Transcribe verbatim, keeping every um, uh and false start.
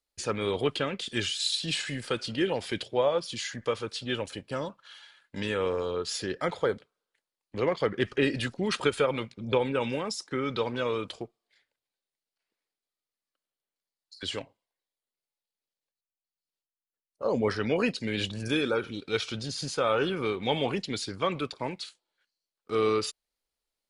Ça me requinque et je- si je suis fatigué, j'en fais trois. Si je suis pas fatigué, j'en fais qu'un. Mais euh, c'est incroyable. Vraiment incroyable. Et, et du coup, je préfère ne dormir moins que dormir euh, trop. C'est sûr. Ah, moi, j'ai mon rythme. Mais je disais, là, je- là, je te dis, si ça arrive, euh, moi, mon rythme, c'est vingt-deux trente.